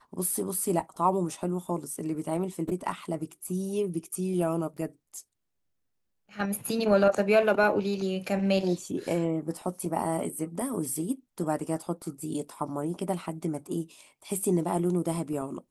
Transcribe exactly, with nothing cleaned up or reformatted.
بصي بصي، لا طعمه مش حلو خالص، اللي بيتعمل في البيت احلى بكتير بكتير يا رنا بجد. حمستيني والله. طب يلا بقى قوليلي كملي. ماشي. آه بتحطي بقى الزبده والزيت، وبعد كده تحطي الدقيق تحمريه كده لحد ما ت- ايه تحسي ان بقى لونه ذهبي يا رنا.